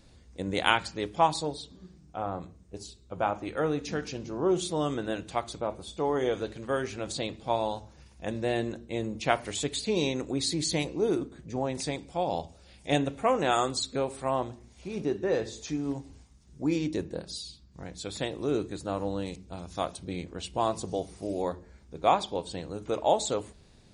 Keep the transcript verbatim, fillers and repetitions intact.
in the Acts of the Apostles. Um, it's about the early church in Jerusalem, and then it talks about the story of the conversion of Saint Paul. And then in chapter sixteen, we see Saint Luke join Saint Paul. And the pronouns go from he did this to we did this. Right? So Saint Luke is not only uh, thought to be responsible for the Gospel of Saint Luke, but also